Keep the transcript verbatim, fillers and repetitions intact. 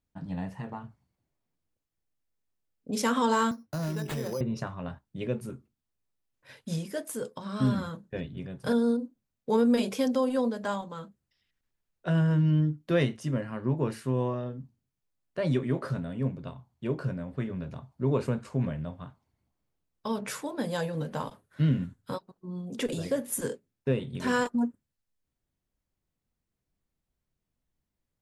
你来猜吧。你想好啦？一个对，我已字，经想好了，一个字。一个字，嗯，哇，对，一个字。嗯，我们每天都用得到吗？嗯，对，基本上如果说，但有有可能用不到，有可能会用得到。如果说出门的话，哦，出门要用得到，嗯，嗯，就一个对字，对，一个字。它